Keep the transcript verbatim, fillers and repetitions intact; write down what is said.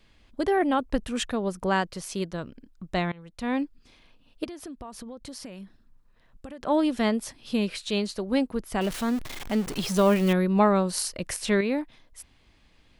Whether or not Petrushka was glad to see the Baron return, it is impossible to say. But at all events, he exchanged a wink with Selifan, and his ordinary morose exterior